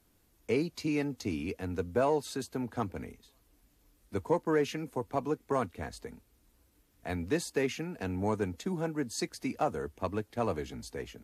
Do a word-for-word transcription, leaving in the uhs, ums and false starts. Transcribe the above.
A T and T and the Bell System Companies, the Corporation for Public Broadcasting, and this station and more than two hundred sixty other public television stations.